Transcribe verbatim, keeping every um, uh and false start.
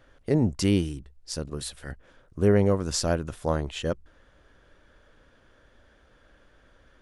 "Indeed," said Lucifer, leering over the side of the flying ship.